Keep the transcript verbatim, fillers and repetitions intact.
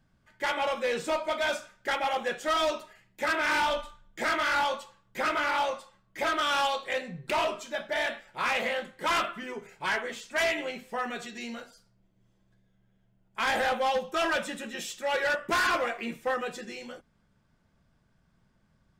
come out of the esophagus, come out of the throat, come out, come out, come out, come out, and go to the pit. I handcuff you. I restrain you, infirmity demons. I have authority to destroy your power, infirmity demon.